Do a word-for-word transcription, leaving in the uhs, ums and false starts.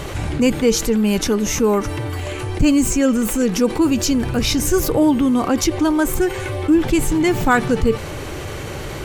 netleştirmeye çalışıyor. Tenis yıldızı Djokovic'in aşısız olduğunu açıklaması ülkesinde farklı tepki